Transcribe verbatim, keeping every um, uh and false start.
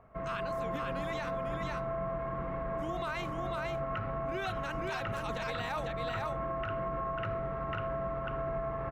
อ่านหนังสือพิมพ์วันนี้หรือยังวันนี้หรือยังรู้ไหมรู้ไหมเรื่องนั้นกลายเป็นข่าวใหญ่ไปแล้วใหญ่ไปแล้ว